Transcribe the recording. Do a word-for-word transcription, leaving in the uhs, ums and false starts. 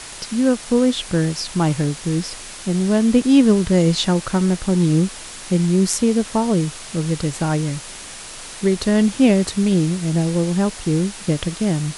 You are foolish birds, my herders, and when the evil day shall come upon you, and you see the folly of your desire, return here to me, and I will help you yet again.